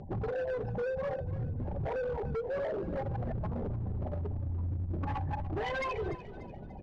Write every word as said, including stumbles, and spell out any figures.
We're ready.